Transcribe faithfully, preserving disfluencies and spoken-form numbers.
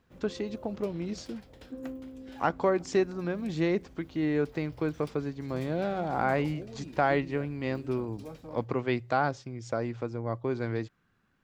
tô cheio de compromisso. Acordo cedo do mesmo jeito, porque eu tenho coisa pra fazer de manhã. Aí de tarde eu emendo aproveitar, assim, sair fazer alguma coisa ao invés de